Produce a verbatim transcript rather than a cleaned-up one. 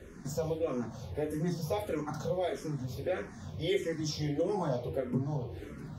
Самое главное, когда ты вместе с автором открываешь для себя, и если это еще и новое, то как бы, ну,